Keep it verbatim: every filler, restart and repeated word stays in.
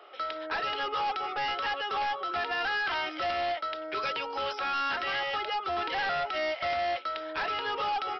Alina bobu mbenga de bobu ngadarande. Duga jukusane. Amapoja munde. Alina bobu